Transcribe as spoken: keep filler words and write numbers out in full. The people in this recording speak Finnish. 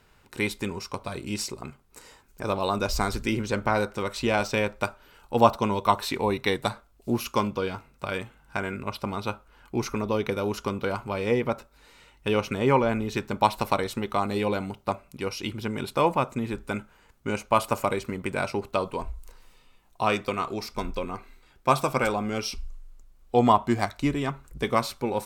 kristinusko tai islam. Ja tavallaan tässähän sitten ihmisen päätettäväksi jää se, että ovatko nuo kaksi oikeita uskontoja, tai hänen nostamansa uskonnot oikeita uskontoja vai eivät. Ja jos ne ei ole, niin sitten pastafarismikaan ei ole, mutta jos ihmisen mielestä ovat, niin sitten myös pastafarismiin pitää suhtautua aitona uskontona. Pastafareilla on myös oma pyhä kirja, The Gospel of